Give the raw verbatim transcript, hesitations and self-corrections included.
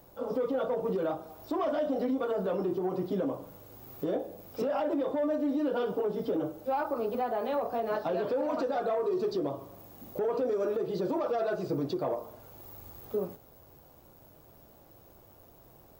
to kina kan kujera su masu aikin jirgi ba za su damu da ke wata kila ma sai an rufe komai jirgi da tashi kuma shikenan to haka mai gida da nayi wa kaina a ga tun wacce da dawo da ita ce ma ko wata mai wani laifi ce su ba za su bincika ba to